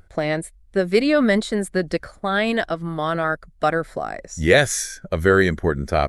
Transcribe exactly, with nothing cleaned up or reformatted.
plants, the video mentions the decline of monarch butterflies. Yes, a very important topic.